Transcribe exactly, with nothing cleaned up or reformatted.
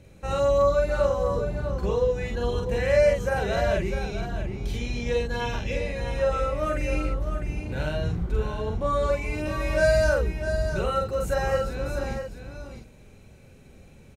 恋の手触り消えないように何とも言うよ残さず